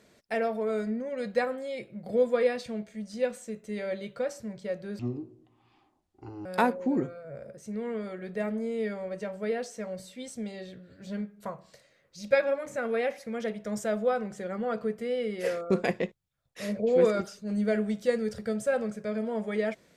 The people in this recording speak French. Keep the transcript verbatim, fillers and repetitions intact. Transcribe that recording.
Alors, heu, nous, le dernier gros voyage, si on peut dire, c'était, heu, l'Écosse, donc il y a deux ans. Ah Heu, cool! sinon, le le dernier, on va dire voyage, c'est en Suisse, mais j j'aime enfin, je dis pas vraiment que c'est un voyage parce que moi j'habite en Savoie, donc c'est vraiment à côté et heu, Ouais, en je gros, vois ce que heu, tu on y va le week-end ou des trucs comme ça, donc c'est pas vraiment un voyage.